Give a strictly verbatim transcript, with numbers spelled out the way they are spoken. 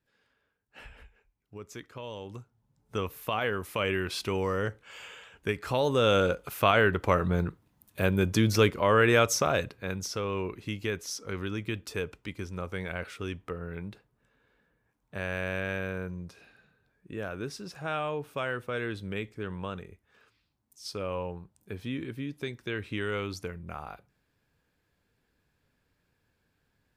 What's it called? The firefighter store. They call the fire department and the dude's like already outside. And so he gets a really good tip because nothing actually burned. And yeah, this is how firefighters make their money. So if you if you think they're heroes, they're not.